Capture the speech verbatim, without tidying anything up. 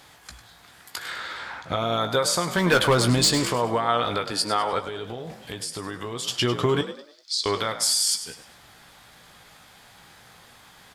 Uh, there's something that was missing for a while and that is now available. It's the reverse geocoding. So that's